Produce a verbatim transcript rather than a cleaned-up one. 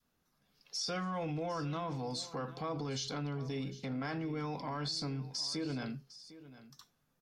Several more novels were published under the Emanuel Arson pseudonym.